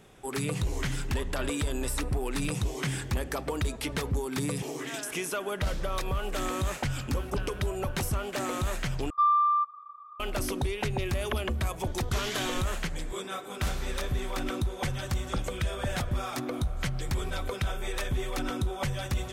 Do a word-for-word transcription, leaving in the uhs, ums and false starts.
Letali enesi poli neka bondi kidogoli skiza we dada manda ndo kutobu na kusanda Unanda subili nilewe ntavo kukanda Mbinguna kuna vilevi wanangu wanywa jijo tulewe hapa Mbinguna kuna vilevi wanangu wanywa jijo